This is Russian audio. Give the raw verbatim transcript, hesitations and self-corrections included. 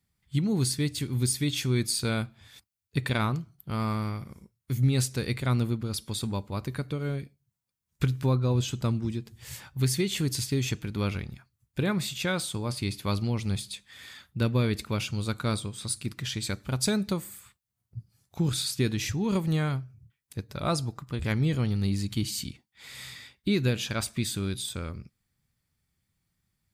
ему высвечивается экран вместо экрана выбора способа оплаты, который предполагалось, что там будет, высвечивается следующее предложение. Прямо сейчас у вас есть возможность добавить к вашему заказу со скидкой шестьдесят процентов курс следующего уровня, это азбука программирования на языке C. И дальше расписываются